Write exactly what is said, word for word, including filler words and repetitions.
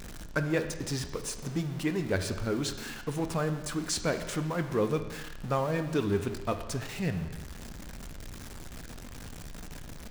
And yet it is but the beginning, I suppose, of what I am to expect from my brother, now I am delivered up to him.